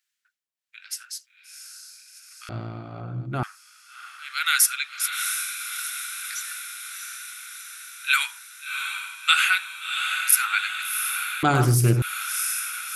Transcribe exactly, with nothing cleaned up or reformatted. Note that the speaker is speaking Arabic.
بالأساس. آه نعم. طيب أنا أسألك مثلا، لو أحد زعلك ماذا ستفعل؟